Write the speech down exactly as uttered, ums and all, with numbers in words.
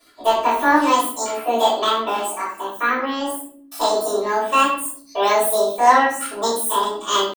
The performers included members of the Farmers, Katie Moffat, Rosie Flores, Nixon, and